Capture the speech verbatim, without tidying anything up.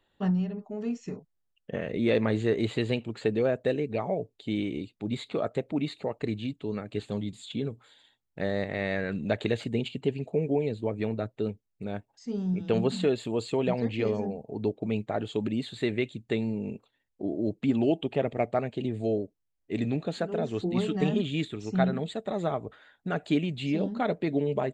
maneira me convenceu. É, e aí, mas esse exemplo que você deu é até legal, que por isso que eu, até por isso que eu acredito na questão de destino, é, daquele acidente que teve em Congonhas, do avião da TAM, né? Então, Sim, você, se você olhar com um dia certeza. o, o documentário sobre isso, você vê que tem o, o piloto que era para estar naquele voo. Ele nunca se Não atrasou. foi, Isso tem né? registros, o cara não Sim, se atrasava. Naquele dia, o sim. cara pegou um